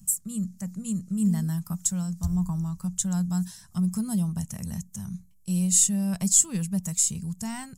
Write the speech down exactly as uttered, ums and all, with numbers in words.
mind, tehát mind, mindennel kapcsolatban, magammal kapcsolatban, amikor nagyon beteg lettem. És egy súlyos betegség után